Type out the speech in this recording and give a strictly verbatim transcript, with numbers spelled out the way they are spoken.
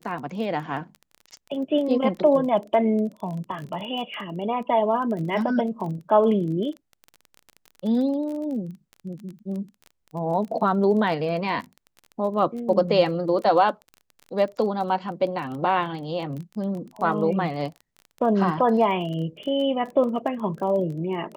ต่างประเทศอะคะจริงๆเว็บตูที่คุณตูนนเนี่ยเป็นของต่างประเทศค่ะไม่แน่ใจว่าเหมือนน่าจะเป็นอ่าของเกาหลีอืมอืมอืมอืมอ๋อความรู้ใหม่เลยเนี่ยเพราะแบบอืปกติแอมมรู้แต่ว่าเว็บตูนเอามาทำเป็นหนังบ้างอะไรอย่างเงี้ยแอมเพิ่งคโอ้วามรู้ย ใหม่เลยส่วนค่ะส่วนใหญ่ที่เว็บตูนเขาเป็นของเกาหลีเนี่ย